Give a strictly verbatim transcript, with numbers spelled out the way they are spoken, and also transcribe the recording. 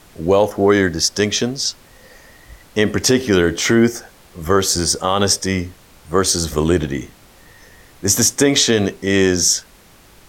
Wealth Warrior distinctions, in particular truth versus honesty versus validity. This distinction is